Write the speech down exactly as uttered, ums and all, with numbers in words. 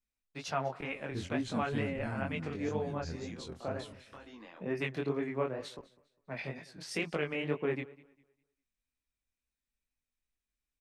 Diciamo che rispetto alle alla metro di Roma, ti dico, per fare l'esempio dove vivo adesso, è sempre meglio quelle di